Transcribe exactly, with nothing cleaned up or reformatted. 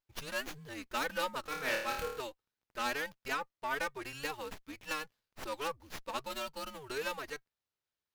insurance न्हयकार जो म्हाका मेळपाचो, कारण त्या पाडा पडिल्ल्या हॉस्पिटलान सगळो घुसपागोंदळ करून उडयलो म्हाज्या